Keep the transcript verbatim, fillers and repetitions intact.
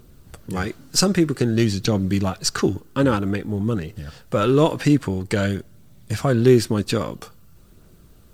right? Some people can lose a job and be like, it's cool, I know how to make more money. Yeah. But a lot of people go, if I lose my job,